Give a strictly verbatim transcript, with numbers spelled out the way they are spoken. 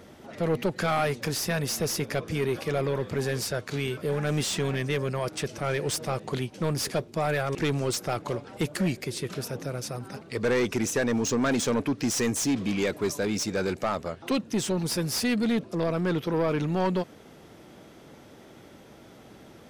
Però tocca ai cristiani stessi capire che la loro presenza qui è una missione, devono accettare ostacoli, non scappare al primo ostacolo. È qui che c'è questa Terra Santa. Ebrei, cristiani e musulmani sono tutti sensibili a questa visita del Papa? Tutti sono sensibili, allora è meglio trovare il modo